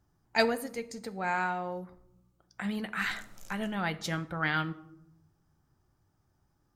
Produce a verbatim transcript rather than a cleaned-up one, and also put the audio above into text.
I was addicted to WoW. I mean, I, I don't know. I jump around